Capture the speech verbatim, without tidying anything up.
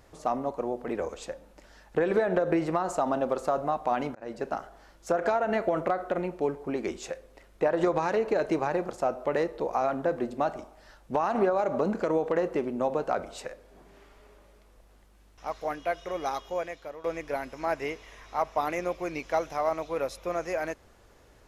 સામનો કરવો પડી રહ્યો છે। રેલવે અંડરબ્રિજમાં સામાન્ય વરસાદમાં પાણી ભરાઈ જતા સરકાર અને કોન્ટ્રાક્ટરની પોલ ખુલી ગઈ છે। ત્યારે જો ભારે કે અતિ ભારે વરસાદ પડે તો આ અંડરબ્રિજમાંથી વાહન વ્યવહાર બંધ કરવો પડે તેવી નોબત આવી છે। આ કોન્ટ્રાક્ટરો લાખો અને કરોડોની ગ્રાન્ટમાંથી આ પાણીનો કોઈ નિકાલ થવાનો કોઈ રસ્તો નથી અને